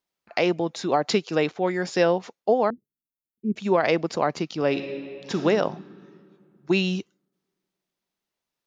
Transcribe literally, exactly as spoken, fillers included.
able to articulate for yourself, or if you are able to articulate too well, we